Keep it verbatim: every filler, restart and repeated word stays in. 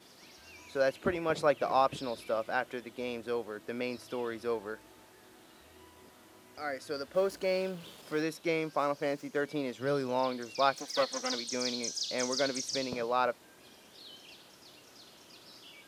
So that's pretty much like the optional stuff after the game's over, the main story's over. Alright, so the post-game for this game, Final Fantasy thirteen, is really long. There's lots of stuff we're going to be doing, and we're going to be spending a lot of